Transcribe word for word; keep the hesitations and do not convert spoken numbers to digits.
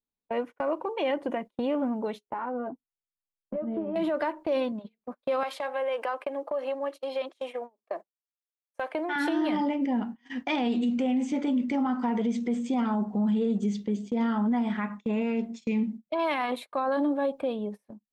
Eu ficava com medo daquilo, não gostava. Eu hum. queria jogar tênis, porque eu achava legal que não corria um monte de gente junta. Só que não ah, tinha. Ah, legal. É, e tênis você tem que ter uma quadra especial, com rede especial, né? Raquete. É, a escola não vai ter isso.